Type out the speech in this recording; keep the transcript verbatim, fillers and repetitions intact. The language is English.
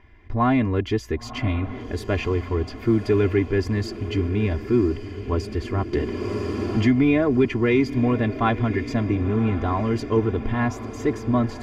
supply and logistics chain, especially for its food delivery business, Jumia Food, was disrupted. Jumia, which raised more than five hundred seventy million dollars over the past six months